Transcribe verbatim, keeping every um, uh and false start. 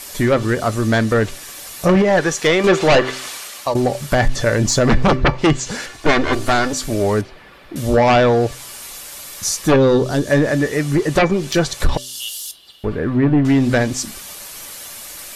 too. I've, re I've remembered, oh yeah, this game is like a lot better in so many ways than Advance Wars, while still, and, and, and it, it doesn't just, it really reinvents